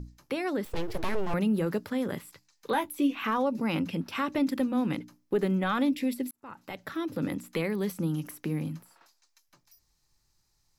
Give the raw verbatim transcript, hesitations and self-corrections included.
They're listening to their morning yoga playlist. Let's see how a brand can tap into the moment with a non-intrusive spot that complements their listening experience.